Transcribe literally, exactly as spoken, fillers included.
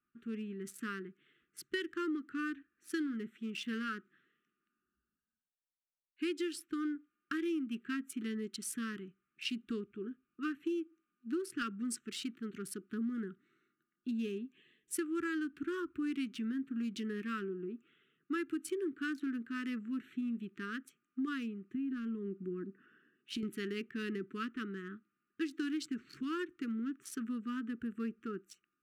datoriile sale. Sper ca măcar să nu ne fi înșelat. Hegerstone are indicațiile necesare și totul va fi dus la bun sfârșit într-o săptămână. Ei se vor alătura apoi regimentului generalului, mai puțin în cazul în care vor fi invitați mai întâi la Longbourn. Și înțeleg că nepoata mea își dorește foarte mult să vă vadă pe voi toți.